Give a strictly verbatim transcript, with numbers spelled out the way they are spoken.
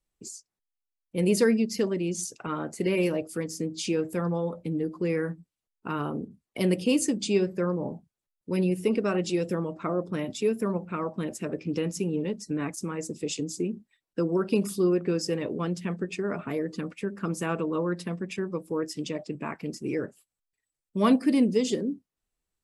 And these are utilities uh, today, like for instance, geothermal and nuclear. Um, in the case of geothermal, when you think about a geothermal power plant, geothermal power plants have a condensing unit to maximize efficiency. The working fluid goes in at one temperature, a higher temperature, comes out a lower temperature before it's injected back into the earth. One could envision